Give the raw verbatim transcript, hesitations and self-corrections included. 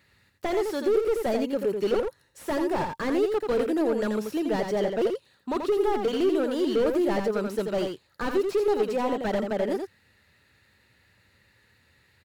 తన సుదీర్ఘ సైనిక వృత్తిలో సంగ అనేక పొరుగున ఉన్న ముస్లిం రాజ్యాలపై, ముఖ్యంగా ఢిల్లీలోని లోధి రాజవంశంపై అవిచ్ఛిన్న విజయాల పరంపరను